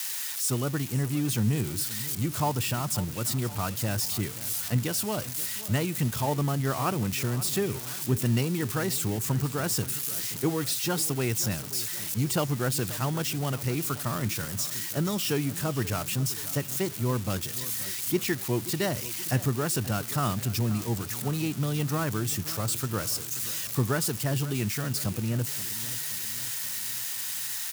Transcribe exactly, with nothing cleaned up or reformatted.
Celebrity interviews or news, you call the shots on what's in your podcast queue. And guess what? Now you can call them on your auto insurance too with the Name Your Price tool from Progressive. It works just the way it sounds. You tell Progressive how much you want to pay for car insurance, and they'll show you coverage options that fit your budget. Get your quote today at Progressive dot com to join the over twenty-eight million drivers who trust Progressive. Progressive Casualty Insurance Company and